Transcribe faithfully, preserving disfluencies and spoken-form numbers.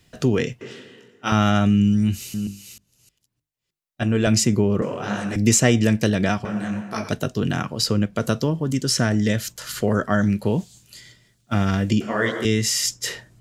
to eh. Um, ano lang siguro, uh, nag-decide lang talaga ako na magpapatato na ako. So nagpatato ako dito sa left forearm ko. Uh, the artist